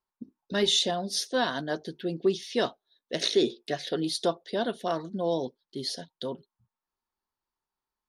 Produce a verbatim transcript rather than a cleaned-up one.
Mae siawns dda nad ydw i'n gweithio, felly gallwn ni stopio ar y ffordd nôl, dydd Sadwrn.